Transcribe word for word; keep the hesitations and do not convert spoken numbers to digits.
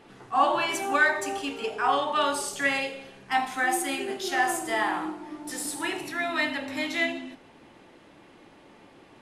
Always work to keep the elbows straight and pressing the chest down. To sweep through into pigeon,